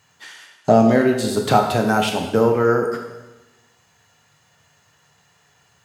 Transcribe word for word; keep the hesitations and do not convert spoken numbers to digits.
Uh, Meritage is a top ten national builder.